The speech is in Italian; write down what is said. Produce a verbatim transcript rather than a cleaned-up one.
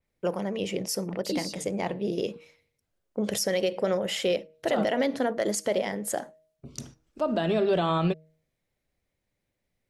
solo con amici, insomma, Sì, potete anche sì. segnarvi con persone che conosci, però è Certo. veramente una bella esperienza. Va bene, io allora